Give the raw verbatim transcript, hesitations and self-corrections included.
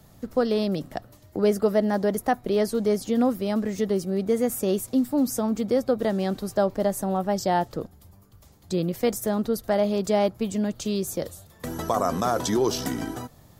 Polêmica. O ex-governador está preso desde novembro de dois mil e dezesseis em função de desdobramentos da Operação Lava Jato. Jennifer Santos para a Rede A E R P de Notícias. Paraná de hoje.